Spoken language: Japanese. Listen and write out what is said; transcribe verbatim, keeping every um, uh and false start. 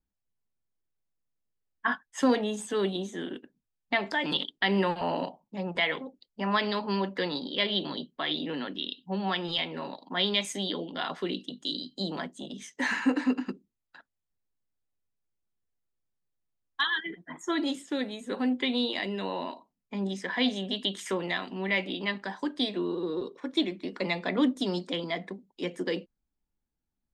あ、そうです、そうです。なんかね、あの、なんだろう。山のふもとにヤギもいっぱいいるので、ほんまにあの、マイナスイオンが溢れてていい街です。あ、そうです、そうです。本当に、あの、何です、ハイジ出てきそうな村で、なんかホテル、ホテルっていうかなんかロッジみたいなとやつが